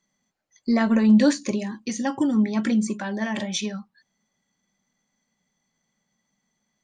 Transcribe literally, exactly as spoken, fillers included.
L'agroindústria és l'economia principal de la regió.